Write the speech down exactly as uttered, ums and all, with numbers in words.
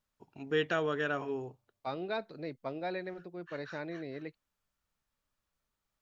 बेटा वगैरह हो। पंगा तो नहीं, पंगा लेने में तो कोई परेशानी नहीं है, लेकिन